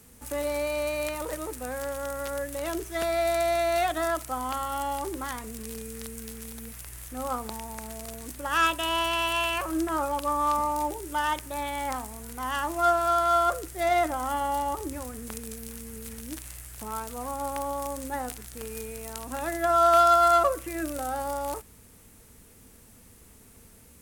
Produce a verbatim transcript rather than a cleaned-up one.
Pretty little bird and sit upon my knee. No, I won't fly down, no, I won't fly down, I won't sit on your knee. For I won't never tell her all true love.